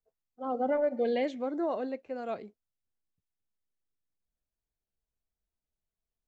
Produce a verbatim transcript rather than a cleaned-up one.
انا هجرب الجلاش برضو واقول لك كده رأيي.